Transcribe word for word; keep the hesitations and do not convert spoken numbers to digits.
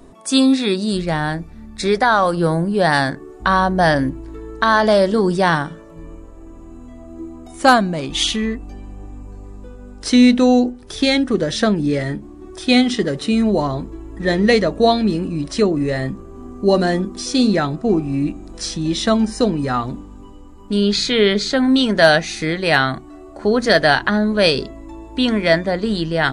今日亦然，直到永远。阿们。阿肋路亚。赞美诗。基督，天主的圣言，天使的君王，人类的光明与救援，我们信仰不渝，齐声颂扬。你是生命的食粮，苦者的安慰，病人的力量。